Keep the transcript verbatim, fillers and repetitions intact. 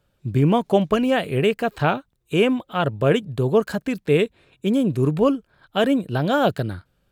ᱵᱤᱢᱟᱹ ᱠᱳᱢᱯᱟᱱᱤᱭᱟᱜ ᱮᱲᱮ ᱠᱟᱛᱷᱟ ᱮᱢ ᱟᱨ ᱵᱟᱹᱲᱤᱡ ᱰᱚᱜᱚᱨ ᱠᱷᱟᱹᱛᱤᱨ ᱛᱮ ᱤᱧᱤᱧ ᱫᱩᱨᱵᱚᱞ ᱟᱨᱤᱧ ᱞᱟᱸᱜᱟ ᱟᱠᱟᱱᱟ ᱾